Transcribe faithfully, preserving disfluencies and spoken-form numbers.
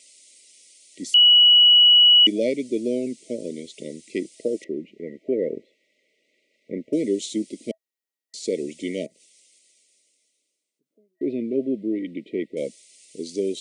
He lighted the lone colonist on Cape Partridge in quarrels, and pointers suit the class, setters do not. It is a noble breed to take up, as those